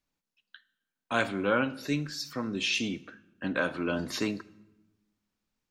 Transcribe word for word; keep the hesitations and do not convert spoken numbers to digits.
I've learned things from the sheep, and I've learned things